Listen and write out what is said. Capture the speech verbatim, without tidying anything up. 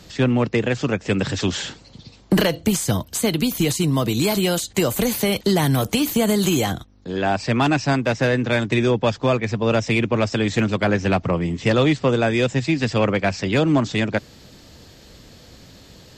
Pasión, muerte y resurrección de Jesús. Redpiso, servicios inmobiliarios, te ofrece la noticia del día. La Semana Santa se adentra en el triduo pascual que se podrá seguir por las televisiones locales de la provincia. El obispo de la diócesis de Segorbe-Castellón, Monseñor